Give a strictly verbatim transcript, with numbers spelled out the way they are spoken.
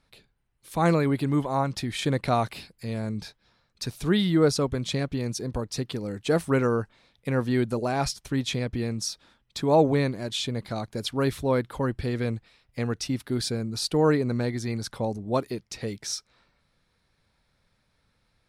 Finally, we can move on to Shinnecock and to three U S Open champions in particular. Jeff Ritter interviewed the last three champions to all win at Shinnecock. That's Ray Floyd, Corey Pavin, and Retief Goosen. The story in the magazine is called What It Takes.